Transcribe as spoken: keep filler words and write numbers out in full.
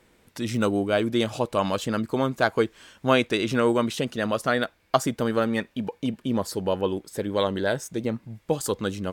zsinagógájuk, de ilyen hatalmas. Én amikor mondták, hogy van itt egy zsinagóga, amit senki nem használ, én azt hittem, hogy valamilyen ima, ima szoba valószerű valami lesz, de egy ilyen baszott nagy zsinagóga.